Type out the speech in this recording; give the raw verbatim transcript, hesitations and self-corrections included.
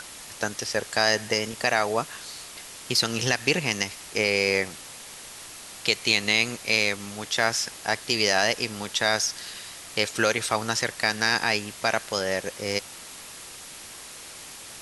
bastante cerca de, de Nicaragua, y son Islas Vírgenes, eh, que tienen eh, muchas actividades y muchas eh, flora y fauna cercana ahí para poder eh,